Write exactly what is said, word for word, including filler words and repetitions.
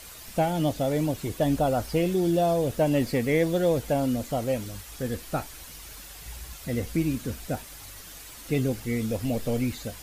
Está, no sabemos si está en cada célula o está en el cerebro, está, no sabemos, pero está. El espíritu está, que es lo que los motoriza.